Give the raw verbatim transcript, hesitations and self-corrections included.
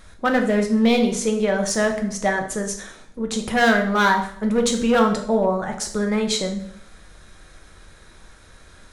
one of those many singular circumstances which occur in life and which are beyond all explanation.